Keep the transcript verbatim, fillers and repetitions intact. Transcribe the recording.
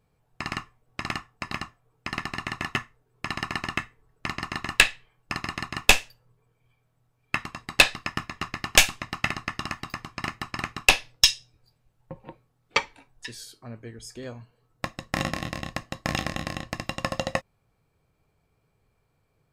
Just on a bigger scale.